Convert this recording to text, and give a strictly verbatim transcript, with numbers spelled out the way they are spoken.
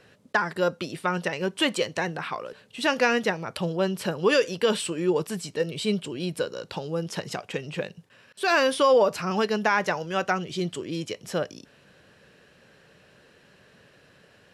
打个比方，讲一个最简单的好了，就像刚刚讲嘛，同温层，我有一个属于我自己的女性主义者的同温层小圈圈。虽然说我常常会跟大家讲我们要当女性主义检测仪，